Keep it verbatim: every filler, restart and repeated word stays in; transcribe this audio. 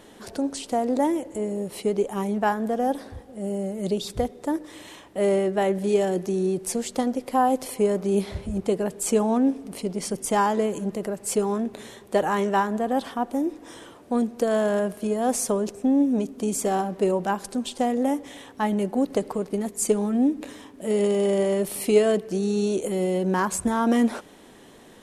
Stelle für die Einwanderer richtete, weil wir die Zuständigkeit für die Integration, für die soziale Integration der Einwanderer haben. Und wir sollten mit dieser Beobachtungsstelle eine gute Koordination für die Maßnahmen